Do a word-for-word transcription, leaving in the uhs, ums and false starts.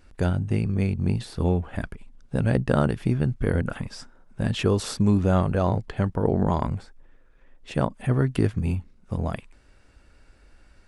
God, they made me so happy that I doubt if even paradise, that shall smooth out all temporal wrongs, shall ever give me the like.